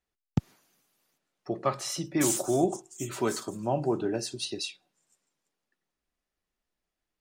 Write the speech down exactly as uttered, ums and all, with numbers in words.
Pour participer aux cours, il faut être membre de l'association.